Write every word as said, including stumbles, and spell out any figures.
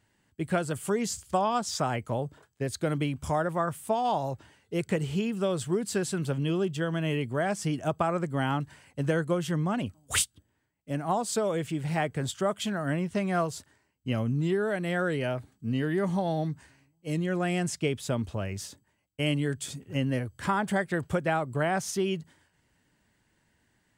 because a freeze-thaw cycle that's going to be part of our fall, it could heave those root systems of newly germinated grass seed up out of the ground, and there goes your money. And also, if you've had construction or anything else, you know, near an area, near your home, in your landscape someplace, and you're t- and the contractor put out grass seed,